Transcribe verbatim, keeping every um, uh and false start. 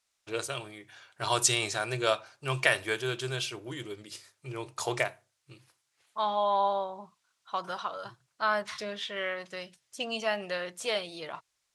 这个三文鱼，然后煎一下，那个那种感觉，真的真的是无与伦比，那种口感。嗯，哦，好的好的，那就是对，听一下你的建议，然后